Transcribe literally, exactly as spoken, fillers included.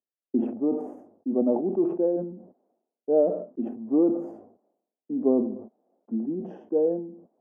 ich würde es über Naruto stellen, ja. Ich würde es über Bleach stellen,